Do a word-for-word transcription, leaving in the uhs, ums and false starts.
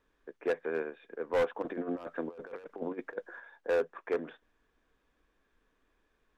que essa voz continue na Assembleia da República, porque é